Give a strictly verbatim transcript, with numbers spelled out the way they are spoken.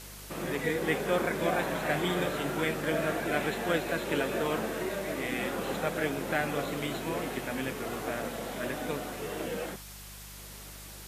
De que el lector recorra estos caminos y encuentre una, las respuestas que el autor eh, se está preguntando a sí mismo y que también le pregunta al lector.